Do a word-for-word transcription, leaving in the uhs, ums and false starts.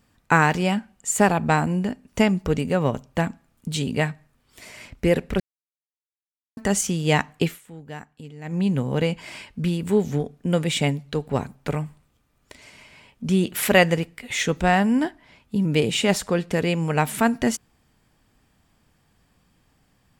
Aria, Saraband, Tempo di gavotta, Giga. Per Fantasia e fuga in La minore B W V novecentoquattro. Di Frédéric Chopin invece ascolteremo la Fantasia